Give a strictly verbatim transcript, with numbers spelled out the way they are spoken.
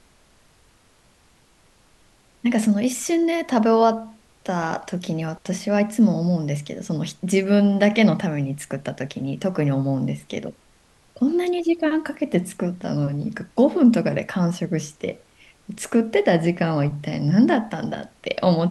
なんかその一瞬ね、食べ終わった時に私はいつも思うんですけど、そのひ自分だけのために作った時に特に思うんですけど、こんなに時間かけて作ったのにごふんとかで完食して、作ってた時間は一体何だったんだって思っ